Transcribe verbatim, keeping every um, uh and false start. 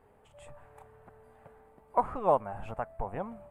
ochronę, że tak powiem.